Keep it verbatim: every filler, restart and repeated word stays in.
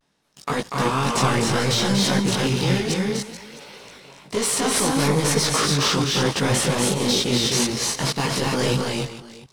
Our thoughts, our emotions, our behaviors. This self-awareness is crucial for addressing the issues effectively.